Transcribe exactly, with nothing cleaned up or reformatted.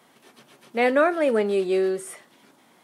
Now normally when you use